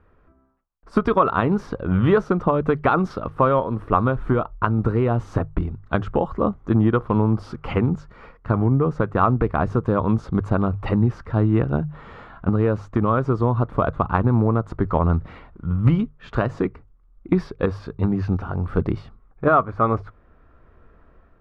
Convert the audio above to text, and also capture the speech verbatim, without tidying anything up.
Südtirol eins, wir sind heute ganz Feuer und Flamme für Andrea Seppi. Ein Sportler, den jeder von uns kennt. Kein Wunder, seit Jahren begeistert er uns mit seiner Tenniskarriere. Andreas, die neue Saison hat vor etwa einem Monat begonnen. Wie stressig ist es in diesen Tagen für dich? Ja, besonders